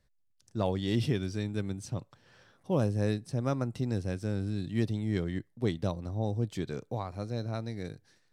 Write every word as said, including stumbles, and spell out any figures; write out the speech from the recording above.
老爷爷的声音在那边唱，后来才才慢慢听了，才真的是越听越有味道，然后会觉得哇，他在他那个